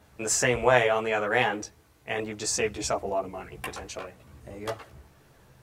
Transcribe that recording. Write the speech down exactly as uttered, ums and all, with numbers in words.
in the same way on the other end, and you've just saved yourself a lot of money, potentially. There you go.